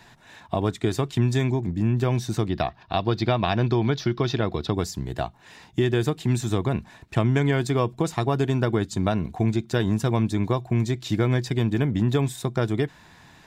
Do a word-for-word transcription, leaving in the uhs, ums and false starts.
아버지께서 김진국 민정수석이다. 아버지가 많은 도움을 줄 것이라고 적었습니다. 이에 대해서 김 수석은 변명의 여지가 없고 사과드린다고 했지만 공직자 인사검증과 공직 기강을 책임지는 민정수석 가족의